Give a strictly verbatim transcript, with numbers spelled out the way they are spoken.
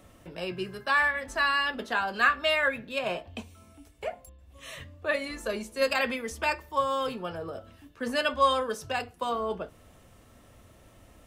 It may be the third time, but y'all not married yet. But you, so you still gotta be respectful. You wanna look presentable, respectful, but